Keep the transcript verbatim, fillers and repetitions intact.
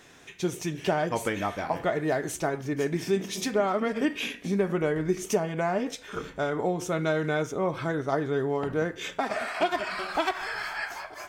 just in case I've, been up I've got any outstanding anything, do you know what I mean? You never know in this day and age. Um, also known as, oh, how's I do what I do?